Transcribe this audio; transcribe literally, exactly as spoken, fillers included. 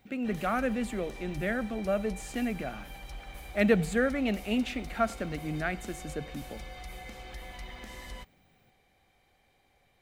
worshiping the God of Israel in their beloved synagogue and observing an ancient custom that unites us as a people.